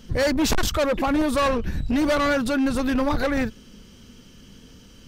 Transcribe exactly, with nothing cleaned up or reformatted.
এই বিশেষ করে পানীয় জল নিবারণের জন্য যদি নোয়াখালীর